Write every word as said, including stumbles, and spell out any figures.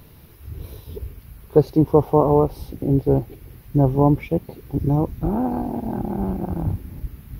resting for four hours in the in a warm shack, and now ah